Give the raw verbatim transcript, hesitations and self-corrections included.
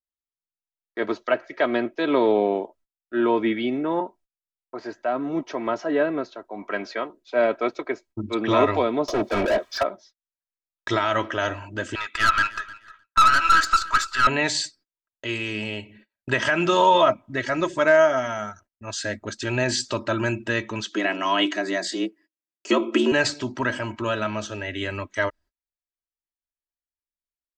que pues prácticamente lo, lo divino pues está mucho más allá de nuestra comprensión. O sea, todo esto que pues claro. no lo podemos entender, ¿sabes? Claro, claro, definitivamente. Hablando de estas cuestiones, eh, dejando, dejando fuera, no sé, cuestiones totalmente conspiranoicas y así, ¿qué opinas tú, por ejemplo, de la masonería, no? Que